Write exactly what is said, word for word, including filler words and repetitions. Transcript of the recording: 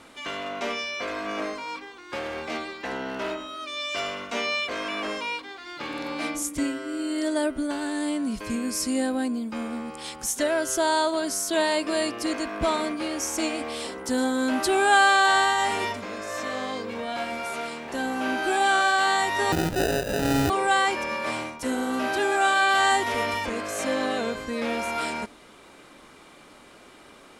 Still are blind if you see a winding road, 'cause there's always straight way to the point you see. Don't try to be so wise, don't cry, don't alright, don't try to fix your fears.